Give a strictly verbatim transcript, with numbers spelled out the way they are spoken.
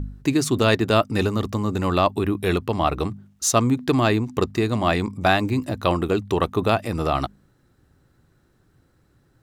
സാമ്പത്തിക സുതാര്യത നിലനിർത്തുന്നതിനുള്ള ഒരു എളുപ്പമാർഗ്ഗം സംയുക്തമായും പ്രത്യേകമായും ബാങ്കിംഗ് അക്കൗണ്ടുകൾ തുറക്കുക എന്നതാണ്.